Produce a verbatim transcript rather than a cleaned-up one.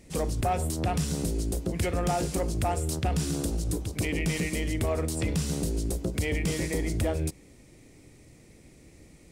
Basta, un giorno l'altro basta. Neri neri neri morsi, neri neri neri impianti.